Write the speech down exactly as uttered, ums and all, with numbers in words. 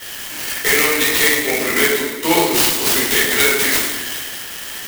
Em nome de quem cumprimento todos os integrantes